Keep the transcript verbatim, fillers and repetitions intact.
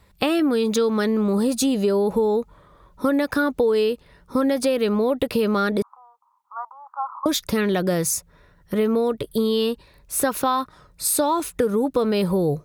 ऐं मुंहिंजो मनु मोहिजी वियो हो। हुन खां पोइ हुन जे रिमोट खे मां ॾिसी वधीक ख़ुशि थियण लॻसि। रिमोट इएं सफ़ा सॉफ्ट रूप में हो।